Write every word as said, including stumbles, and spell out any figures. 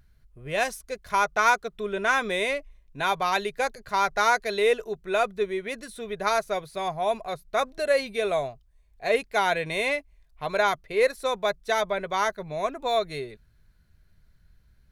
वयस्क खाताक तुलनामे नाबालिगक खाताक लेल उपलब्ध विविध सुविधासभसँ हम स्तब्ध रहि गेलहुँ, एहि कारणेँ हमरा फेरसँ बच्चा बनबाक मन भऽ गेल।